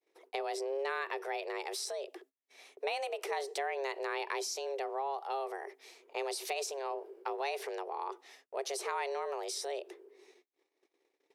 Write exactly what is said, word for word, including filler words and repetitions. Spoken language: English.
It was not a great night of sleep, mainly because during that night I seemed to roll over and was facing away from the wall, which is how I normally sleep.